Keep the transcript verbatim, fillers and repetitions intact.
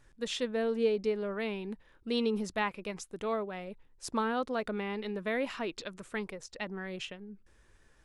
The Chevalier de Lorraine, leaning his back against the doorway, smiled like a man in the very height of the frankest admiration.